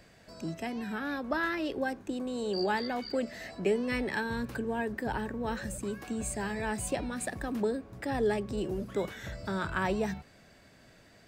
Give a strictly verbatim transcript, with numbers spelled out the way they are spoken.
Kan ha, baik Wati ni, walaupun dengan uh, keluarga arwah Siti Sarah siap masakkan bekal lagi untuk uh, ayah